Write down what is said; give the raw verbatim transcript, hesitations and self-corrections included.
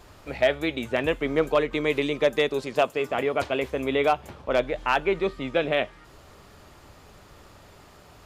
Heavy designer premium quality में dealing करते हैं, तो उस हिसाब से साड़ियों का कलेक्शन मिलेगा। और आगे आगे जो सीज़न है